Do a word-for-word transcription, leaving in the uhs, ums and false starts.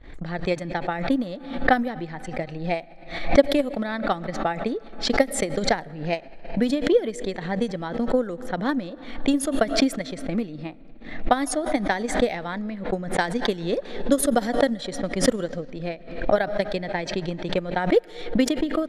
Bharatiya Janata party ने कामयाबी हासिल कर ली है, जबकि हुक्मरान कांग्रेस पार्टी शिकस्त से दो चार हुई है। बीजेपी और इसकी इत्तेहादी जमातों को लोकसभा में तीन सौ पच्चीस नशिस्तें मिली हैं। पाँच सौ तैंतालीस के ऐवान में हुकूमत साजी के लिए दो सौ बहत्तर नशिस्तों की ज़रूरत होती है और अब तक के नताइज की गिनती के मुताबिक बीजेपी को